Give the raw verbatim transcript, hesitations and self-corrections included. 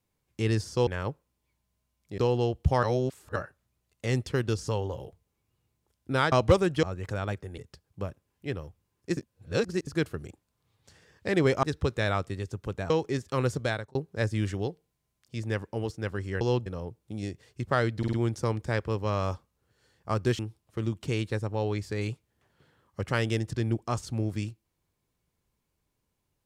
It is so now. Solo part over. Enter the solo. Now, uh, Brother Joe, because I like the knit, but you know, it's, it's good for me. Anyway, I'll just put that out there just to put that. So is on a sabbatical as usual. He's never, almost never here. You know, he's probably doing some type of uh audition for Luke Cage, as I've always say, or trying to get into the new Us movie.